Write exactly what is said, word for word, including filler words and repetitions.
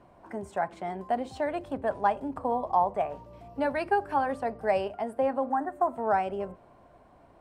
construction that is sure to keep it light and cool all day. Noriko colors are great as they have a wonderful variety of